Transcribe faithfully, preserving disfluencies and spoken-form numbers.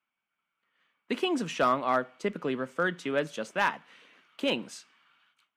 The kings of Shang are typically referred to as just that, kings.